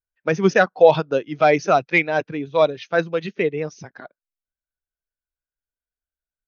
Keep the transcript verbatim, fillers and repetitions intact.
Mas se você acorda e vai, sei lá, treinar três horas, faz uma diferença, cara.